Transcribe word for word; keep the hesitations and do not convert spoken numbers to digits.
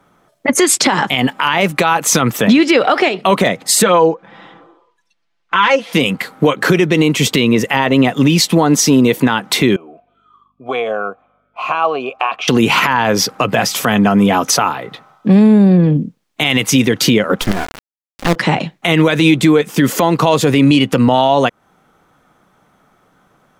This is tough. And I've got something. You do. Okay. Okay. So I think what could have been interesting is adding at least one scene, if not two, where Hallie actually has a best friend on the outside. Mm. And it's either Tia or Tamara. Okay. And whether you do it through phone calls or they meet at the mall, like